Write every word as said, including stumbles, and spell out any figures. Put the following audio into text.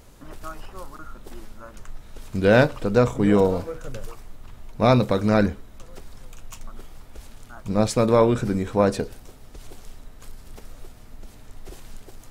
Нет, там еще выход есть сзади. Да? Тогда хуёво. Ладно, погнали. У нас на два выхода не хватит.